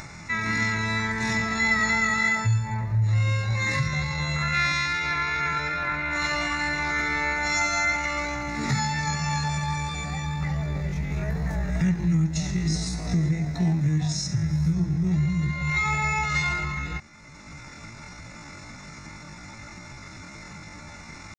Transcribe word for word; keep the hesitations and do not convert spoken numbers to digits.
Anoche estuve conversando